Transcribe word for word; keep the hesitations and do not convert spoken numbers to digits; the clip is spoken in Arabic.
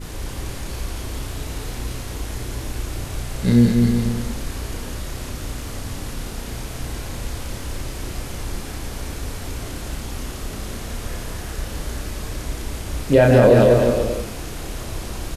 امم يعني